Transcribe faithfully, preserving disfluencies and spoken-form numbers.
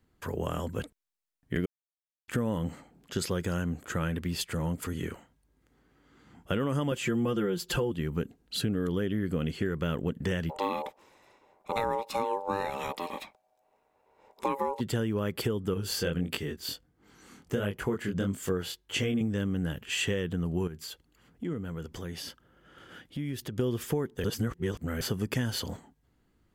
for a while, but you're strong, just like I'm trying to be strong for you. I don't know how much your mother has told you, but sooner or later you're going to hear about what Daddy did. Dad, I don't want to tell you why I did it. Never to tell you I killed those seven kids. That I tortured them first, chaining them in that shed in the woods. You remember the place. You used to build a fort there, listener, of the castle.